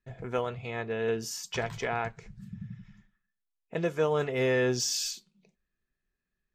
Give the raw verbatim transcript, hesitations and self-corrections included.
villain hand is Jack Jack. And the villain is